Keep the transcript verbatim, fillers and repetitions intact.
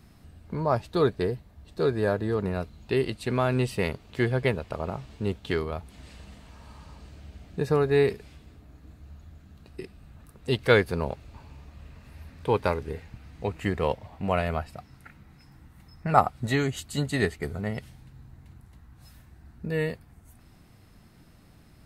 まあ一人で一人でやるようになっていちまんにせんきゅうひゃくえんだったかな、日給が。でそれでいっかげつのトータルでお給料もらいました。まあじゅうしちにちですけどね。で